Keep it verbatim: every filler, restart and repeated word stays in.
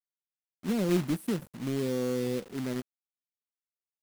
Non, oui, bien sûr, mais euh, on a